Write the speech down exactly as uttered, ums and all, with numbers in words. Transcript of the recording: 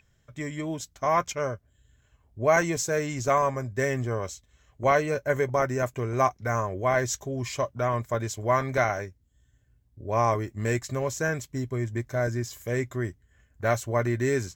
You use torture. Why you say he's armed and dangerous? Why you, everybody have to lock down? Why school shut down for this one guy? Wow, it makes no sense, people. It's because it's fakery. That's what it is.